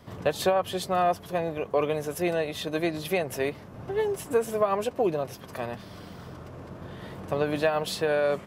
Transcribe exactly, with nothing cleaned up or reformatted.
Lecz trzeba przyjść na spotkanie organizacyjne i się dowiedzieć więcej, więc zdecydowałam, że pójdę na to spotkanie. Tam dowiedziałam się